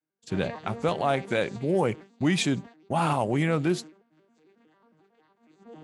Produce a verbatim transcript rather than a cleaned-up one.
today. I felt like that, boy, we should, wow, well, you know, this